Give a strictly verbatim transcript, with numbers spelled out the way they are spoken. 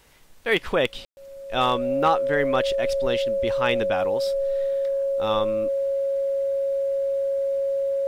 very quick. Um, not very much explanation behind the battles. Um,